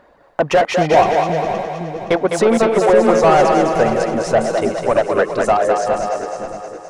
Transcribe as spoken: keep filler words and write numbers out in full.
Objection one. It would seem that the will desires all things of necessity, whatever it desires.